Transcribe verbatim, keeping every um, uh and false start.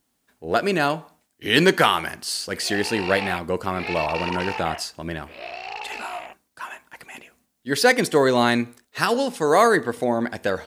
Let me know in the comments. Like, seriously, right now, go comment below. I want to know your thoughts. Let me know. J-Lo, comment. I command you. Your second storyline, how will Ferrari perform at their